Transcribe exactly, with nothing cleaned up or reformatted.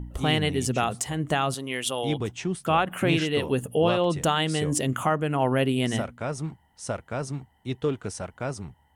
planet is about ten thousand years old. God created it with oil, diamonds, and carbon already in it. Сарказм, сарказм и только сарказм.